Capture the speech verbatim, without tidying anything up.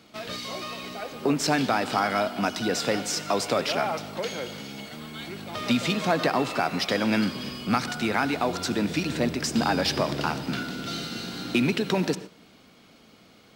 Und sein Beifahrer Matthias Fels aus Deutschland. Die Vielfalt der Aufgabenstellungen macht die Rallye auch zu den vielfältigsten aller Sportarten. Im Mittelpunkt des